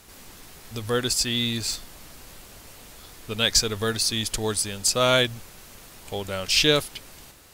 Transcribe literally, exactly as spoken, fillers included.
the vertices, the next set of vertices towards the inside. Hold down shift,